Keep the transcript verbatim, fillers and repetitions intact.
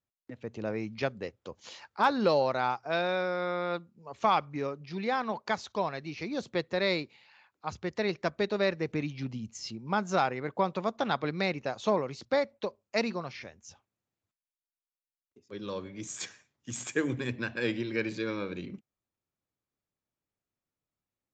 In effetti l'avevi già detto. Allora, eh, Fabio, Giuliano Cascone dice: io aspetterei, aspetterei il tappeto verde per i giudizi. Mazzarri, per quanto fatto a Napoli, merita solo rispetto e riconoscenza. Poi logo, chi sta una che riceveva prima.